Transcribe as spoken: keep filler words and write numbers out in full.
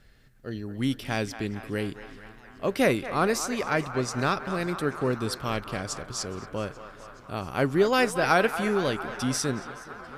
Or your week has been great. Okay, honestly, I was not planning to record this podcast episode, but uh, I realized that I had a few like decent